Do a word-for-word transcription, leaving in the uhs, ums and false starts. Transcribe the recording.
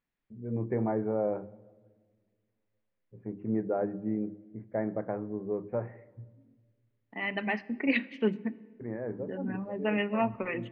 Eu não tenho mais a, essa intimidade de ficar indo pra casa dos outros, sabe? É, ainda mais com crianças, né? É, Já não é exatamente. mais a mesma coisa.